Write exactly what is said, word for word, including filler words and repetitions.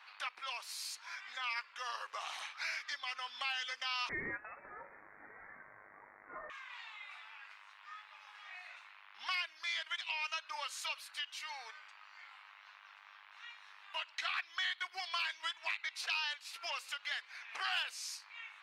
The plus, nah Gerber. Him a no mile nah. Man made with all of those substitute. But God made the woman with what the child's supposed to get. Breast.